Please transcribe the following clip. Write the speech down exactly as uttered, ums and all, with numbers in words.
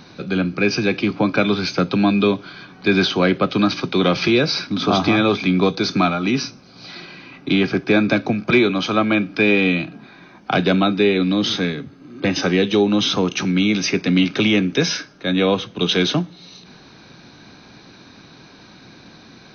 de la empresa, ya que Juan Carlos está tomando desde su iPad unas fotografías, sostiene Ajá. los lingotes Maralís y efectivamente han cumplido, no solamente allá más de unos, eh, pensaría yo, unos ocho mil, siete mil clientes que han llevado su proceso,